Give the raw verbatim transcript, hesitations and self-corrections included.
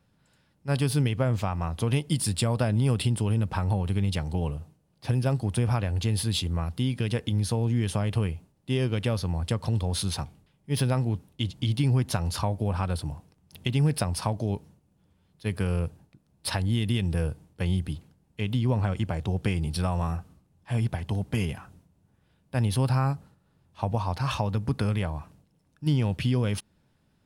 那就是没办法嘛。昨天一直交代，你有听昨天的盘后我就跟你讲过了，成长股最怕两件事情嘛，第一个叫营收月衰退，第二个叫什么？叫空头市场。因为成长股一一定会涨超过它的什么？一定会涨超过这个产业链的本益比。哎，力旺还有一百多倍，你知道吗？还有一百多倍啊！但你说它好不好？它好的不得了啊！N E O P O F